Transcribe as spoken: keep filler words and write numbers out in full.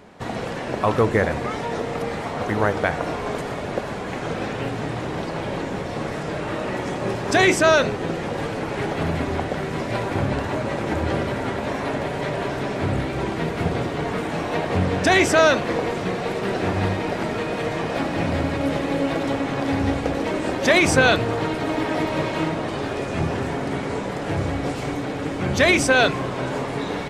I'll go get him. I'll be right back. Jason! Jason! Jason! Jason!